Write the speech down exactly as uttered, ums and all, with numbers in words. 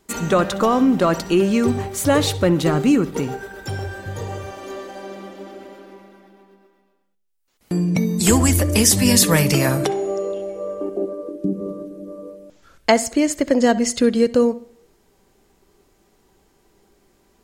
Dot com dot A you slash Punjabi ਉੱਤੇ। You're with S B S Radio। S B S ਦੇ Punjabi studio ਤੋਂ